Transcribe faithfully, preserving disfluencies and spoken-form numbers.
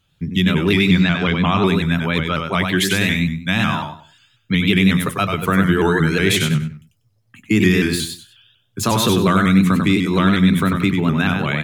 you know, leading in that way, modeling in that way. But like you're saying now, I mean, getting in, up in front of your organization, it is, it's also learning from people, learning in front of people in that way.